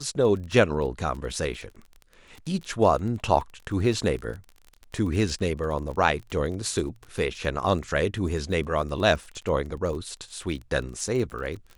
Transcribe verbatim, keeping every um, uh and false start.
no general conversation. Each one talked to his neighbor, to his neighbor on the right during the soup, fish, and entree, to his neighbor on the left during the roast, sweet and savory,